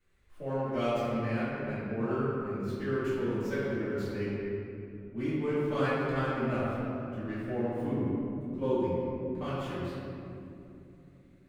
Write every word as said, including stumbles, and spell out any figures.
formed God's command and order in the spiritual and secular estate, we would find the time enough to reform food, clothing, conscience,